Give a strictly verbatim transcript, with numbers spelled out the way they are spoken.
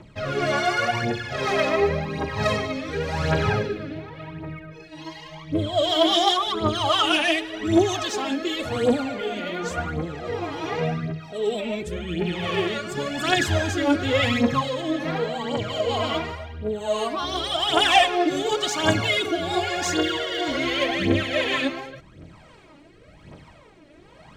我爱五指山的红叶树，红军曾在手下点篝火。我爱五指山的红石